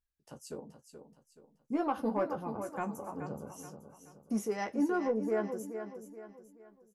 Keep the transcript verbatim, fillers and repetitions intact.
Wir machen heute mal was ganz anderes. Diese Erinnerung während des